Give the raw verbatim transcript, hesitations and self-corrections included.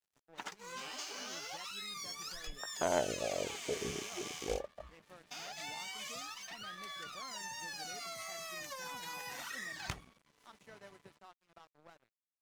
Alright. I'm sure they were just talking about the weather.